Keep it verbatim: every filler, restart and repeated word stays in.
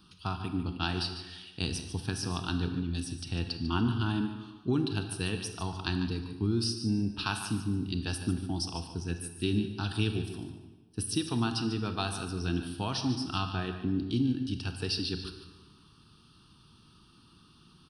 deutschsprachigen Bereich. Er ist Professor an der Universität Mannheim und hat selbst auch einen der größten passiven Investmentfonds aufgesetzt, den Arero-Fonds. Das Ziel von Martin Leber war es also, seine Forschungsarbeiten in die tatsächliche